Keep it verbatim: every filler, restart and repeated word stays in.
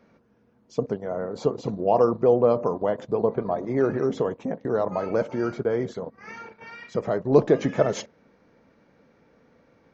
something, uh, so, some water buildup or wax buildup in my ear here, so I can't hear out of my left ear today. So, so if I've looked at you kind of